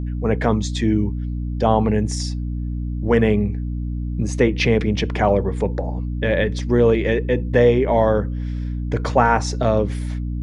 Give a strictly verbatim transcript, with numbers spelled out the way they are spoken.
when it comes to dominance, winning, and state championship caliber football. It's really, it, it, they are the class of